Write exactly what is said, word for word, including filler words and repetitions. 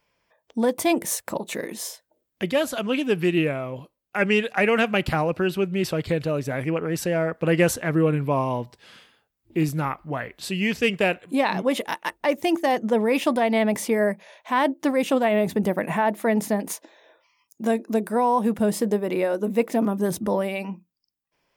Latinx cultures. I guess I'm looking at the video. I mean, I don't have my calipers with me, so I can't tell exactly what race they are, but I guess everyone involved is not white. So you think that... Yeah, which I, I think that the racial dynamics here, had the racial dynamics been different, had, for instance, the, the girl who posted the video, the victim of this bullying,